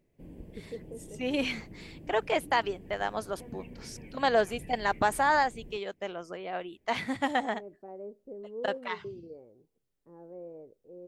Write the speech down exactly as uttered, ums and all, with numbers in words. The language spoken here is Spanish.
Sí, creo que está bien, te damos los puntos. Tú me los diste en la pasada, así que yo te los doy ahorita. Me parece muy Toca. bien. A ver,